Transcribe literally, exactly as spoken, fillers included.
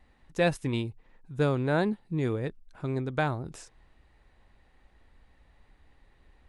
Destiny, though none knew it, hung in the balance.